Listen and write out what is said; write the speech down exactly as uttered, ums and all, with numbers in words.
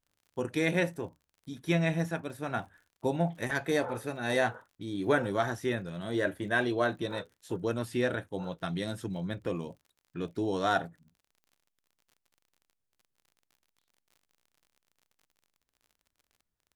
¿Por qué es esto? ¿Y quién es esa persona? ¿Cómo es aquella persona de allá? Y bueno, y vas haciendo, ¿no? Y al final igual tiene sus buenos cierres, como también en su momento lo, lo tuvo Dark.